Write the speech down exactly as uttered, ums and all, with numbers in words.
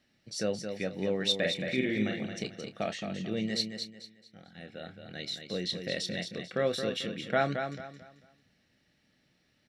Still, if you have a lower spec computer, you might want to take a little caution when doing this. Uh, I have a, a nice blazing fast MacBook Pro, so it shouldn't be a problem.